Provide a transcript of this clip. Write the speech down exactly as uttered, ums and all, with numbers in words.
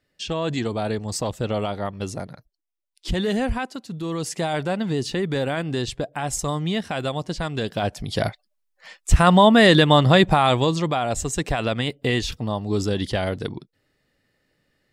شادی رو برای مسافرها رقم بزنن. کلهر حتی تو درست کردن وجهه برندش به اسامی خدماتش هم دقت میکرد. تمام المان‌های پرواز رو بر اساس کلمه عشق نامگذاری کرده بود.